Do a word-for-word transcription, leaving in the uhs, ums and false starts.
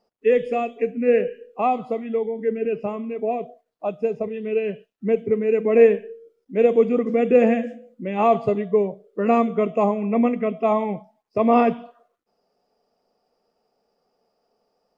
एक साथ इतने आप सभी लोगों के मेरे सामने बहुत अच्छे सभी मेरे मित्र, मेरे बड़े, मेरे बुजुर्ग बैठे हैं। मैं आप सभी को प्रणाम करता हूं, नमन करता हूं। समाज